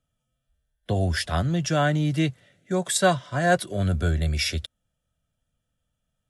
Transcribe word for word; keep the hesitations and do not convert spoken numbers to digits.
Doğuştan mı caniydi, yoksa hayat onu böyle mi şekil?